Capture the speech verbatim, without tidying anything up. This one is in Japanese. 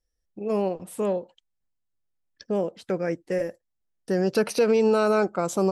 の、そう、の人がいて、で、めちゃくちゃみんななんかその